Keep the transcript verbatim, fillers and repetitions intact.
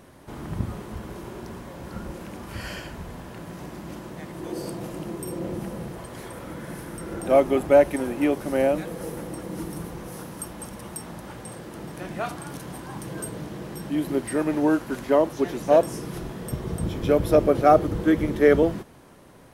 Dog goes back into the heel command. Using the German word for jump, which is up. She jumps up on top of the picking table.